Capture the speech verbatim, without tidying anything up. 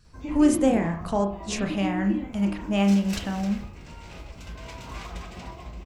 "Who is there?" called Treherne in a commanding tone.